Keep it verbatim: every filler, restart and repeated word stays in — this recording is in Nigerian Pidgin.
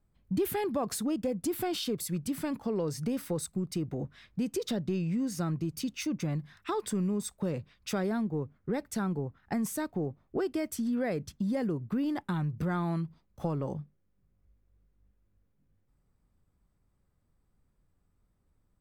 Different box wey get different shapes with different colors dey for school table. The teacher dey use am dey teach children how to know square, triangle, rectangle, and circle wey get red, yellow, green, and brown color.